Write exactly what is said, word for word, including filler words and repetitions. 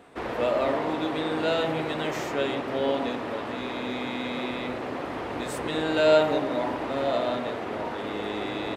فأعوذ بالله من الشيطان الرجيم بسم الله الرحمن الرحيم